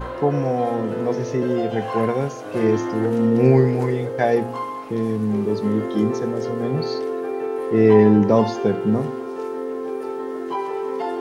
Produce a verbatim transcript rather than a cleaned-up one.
como, no sé si recuerdas, que estuvo muy, muy en hype en dos mil quince más o menos, el dubstep, ¿no?